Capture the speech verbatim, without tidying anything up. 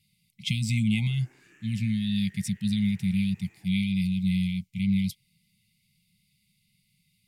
Chelsea ju nemá, možno, ale keď sa pozrieme na ten Real, tak Real je hlavne pre mňa